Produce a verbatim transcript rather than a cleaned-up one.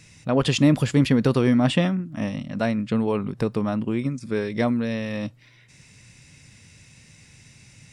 למרות ששניהם חושבים שהם יותר טובים ממה שהם, עדיין ג'ון וול יותר טוב מאנדרו היגינס, וגם